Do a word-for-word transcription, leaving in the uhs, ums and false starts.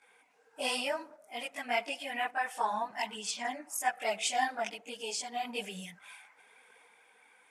A U, arithmetic unit perform addition, subtraction, multiplication and division.